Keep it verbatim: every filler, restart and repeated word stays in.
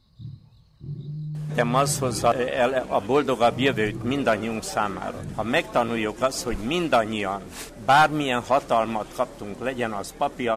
Az hozza el a boldogabb jövőt mindannyiunk számára. Ha megtanuljuk azt, hogy mindannyian bármilyen hatalmat kaptunk, legyen az papi